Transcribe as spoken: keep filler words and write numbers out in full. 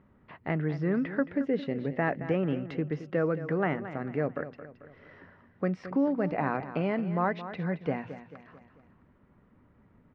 and resumed her position without deigning to bestow a glance on Gilbert. When school went out, Anne marched to her desk,